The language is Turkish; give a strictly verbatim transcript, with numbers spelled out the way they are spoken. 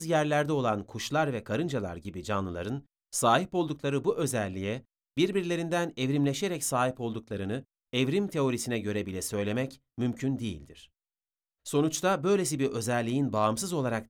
yerlerde olan kuşlar ve karıncalar gibi canlıların sahip oldukları bu özelliğe birbirlerinden evrimleşerek sahip olduklarını evrim teorisine göre bile söylemek mümkün değildir. Sonuçta böylesi bir özelliğin bağımsız olarak